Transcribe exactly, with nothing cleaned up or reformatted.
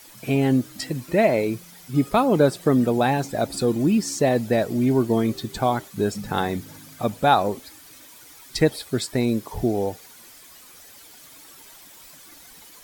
And today, if you followed us from the last episode, we said that we were going to talk this time about tips for staying cool